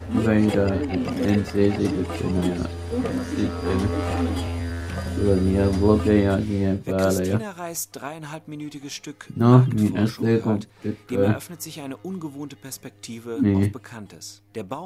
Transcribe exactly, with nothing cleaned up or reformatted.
Venga en C से कुछ नहीं है Wer Christina Reis dreieinhalbminütige Stück Markt vorschub hat, dem eröffnet sich eine ungewohnte Perspektive auf Bekanntes. Der Bau